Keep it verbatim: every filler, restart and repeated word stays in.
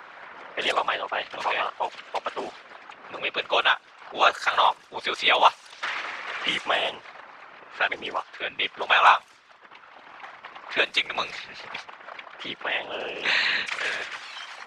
ไปเรียกเอาไม้ต่อไปมึงเข้ามาออกออกประตูมึงไม่เปิดกดอ่ะกูว่าข้างนอกกูเสียวๆว่ะดีบแมนแฟนไม่มีวะเถื่อนดิบลงมาล่างเถื่อนจริงนะมึงดีบแมนเลย